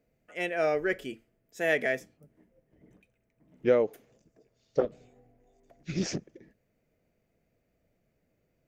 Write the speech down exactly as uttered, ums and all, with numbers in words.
And uh, Ricky, say hi, guys. Yo. What's up?